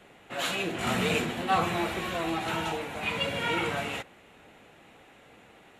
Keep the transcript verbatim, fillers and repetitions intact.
Amin. Amin.